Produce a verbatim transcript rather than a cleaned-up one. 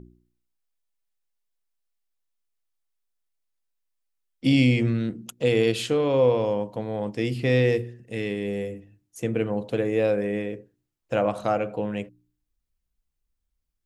Y mm, eh, yo, como te dije, eh, siempre me gustó la idea de trabajar con un equipo